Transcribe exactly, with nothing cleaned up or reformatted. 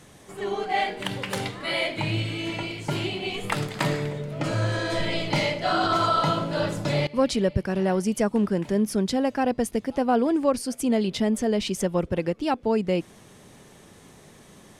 Vocile pe care le auziți acum cântând sunt cele care peste câteva luni vor susține licențele și se vor pregăti apoi de